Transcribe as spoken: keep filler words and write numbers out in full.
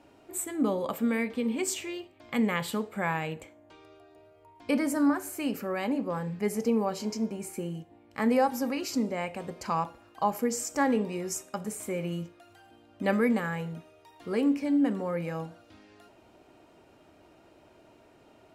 symbol of American history and national pride. It is a must-see for anyone visiting Washington, D C, and the observation deck at the top offers stunning views of the city. Number nine. Lincoln Memorial.